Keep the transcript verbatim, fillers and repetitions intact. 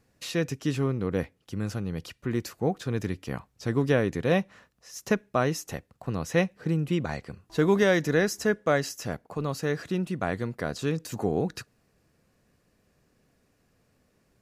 씨의 듣기 좋은 노래 김은서님의 기플리 두 곡 전해드릴게요. 제국의 아이들의 스텝 바이 스텝, 코넛의 흐린 뒤 맑음. 제국의 아이들의 스텝 바이 스텝, 코넛의 흐린 뒤 맑음까지 두 곡 듣고